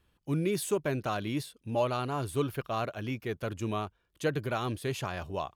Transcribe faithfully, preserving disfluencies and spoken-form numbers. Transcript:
انیس سو پینتالیس مولانا ذوالفقار علی کے ترجمہ چٹّگرام سے شائع ہوا۔